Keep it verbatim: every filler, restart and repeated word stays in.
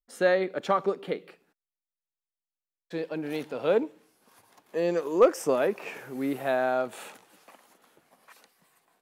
say, a chocolate cake. Underneath the hood, and it looks like we have